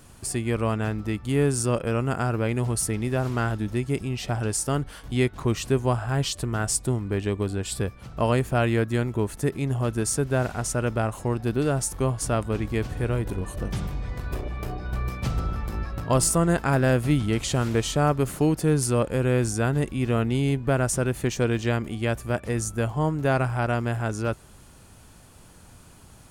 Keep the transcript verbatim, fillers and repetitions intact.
حادثه رانندگی زائران اربعین حسینی در محدوده این شهرستان یک کشته و هشت مصدوم به جا گذاشته. آقای فریادیان گفته این حادثه در اثر برخورد دو دستگاه سواری پراید رخ داد. آستان علوی یک شنبه شب فوت زائر زن ایرانی بر اثر فشار جمعیت و ازدحام در حرم حضرت